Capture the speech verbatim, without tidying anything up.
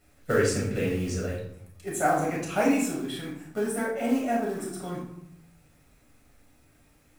very simply and easily. It sounds like a tidy solution, but is there any evidence it's going